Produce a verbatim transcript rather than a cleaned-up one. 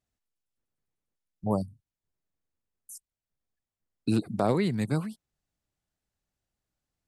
Ouais. L- Bah oui, mais bah oui.